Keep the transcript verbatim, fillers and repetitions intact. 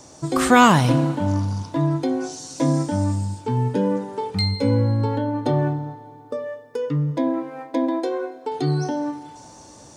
Cry.